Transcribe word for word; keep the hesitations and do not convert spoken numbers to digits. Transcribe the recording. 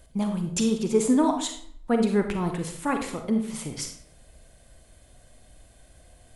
No, indeed, it is not, Wendy replied with frightful emphasis.